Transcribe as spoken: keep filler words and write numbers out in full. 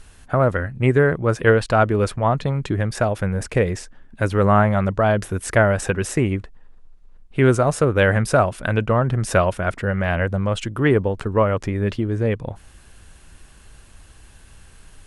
However, neither was Aristobulus wanting to himself in this case, as relying on the bribes that Scaurus had received. He was also there himself, and adorned himself after a manner the most agreeable to royalty that he was able.